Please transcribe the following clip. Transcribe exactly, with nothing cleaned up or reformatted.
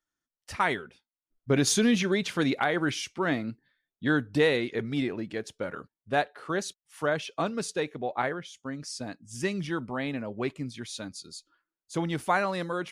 tired. But as soon as you reach for the Irish Spring, your day immediately gets better. That crisp, fresh, unmistakable Irish Spring scent zings your brain and awakens your senses. So when you finally emerge